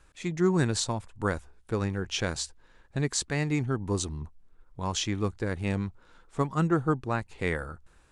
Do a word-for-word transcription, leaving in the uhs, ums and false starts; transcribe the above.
She drew in a soft breath, filling her chest and expanding her bosom, while she looked at him from under her black hair.